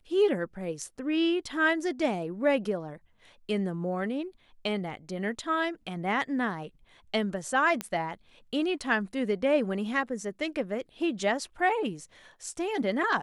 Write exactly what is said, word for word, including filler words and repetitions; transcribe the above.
Peter prays three times a day regular, in the morning and at dinner time and at night. And besides that, any time through the day when he happens to think of it, he just prays, standing up.